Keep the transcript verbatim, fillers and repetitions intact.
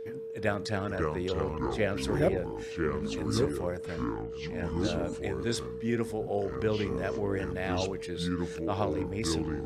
downtown at downtown the old Chancery yep. and, and so forth. And, and uh, in this beautiful old building that we're in now, which is the Holly Mason